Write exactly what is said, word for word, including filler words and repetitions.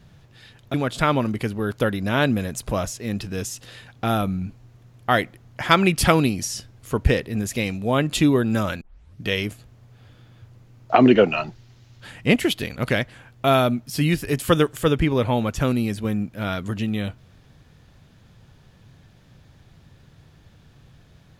too much time on them because we're thirty-nine minutes plus into this. Um, all right. How many Tonys for Pitt in this game? One, two, or none? Dave? I'm going to go none. Interesting. Okay. Um, so you, th- it's for the for the people at home, a Tony is when uh, Virginia.